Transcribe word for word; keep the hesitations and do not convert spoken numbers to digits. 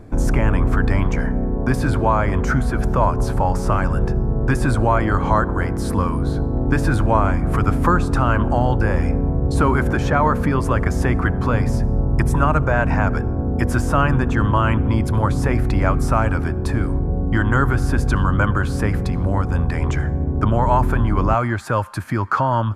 Scanning for danger. This is why intrusive thoughts fall silent. This is why your heart rate slows. This is why, for the first time all day. So if the shower feels like a sacred place, it's not a bad habit. It's a sign that your mind needs more safety outside of it too. Your nervous system remembers safety more than danger. The more often you allow yourself to feel calm,